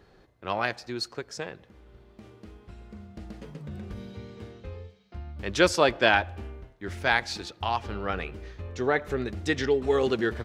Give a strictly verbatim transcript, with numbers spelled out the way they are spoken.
And all I have to do is click send. And just like that, your fax is off and running, direct from the digital world of your computer.